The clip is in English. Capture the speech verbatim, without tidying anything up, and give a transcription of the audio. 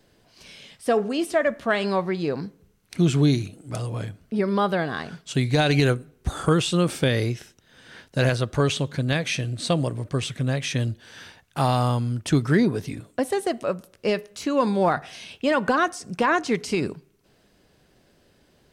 So we started praying over you. Who's we, by the way? Your mother and I. So you got to get a person of faith that has a personal connection, somewhat of a personal connection, um, to agree with you. It says if, if two or more. You know, God's God's your two.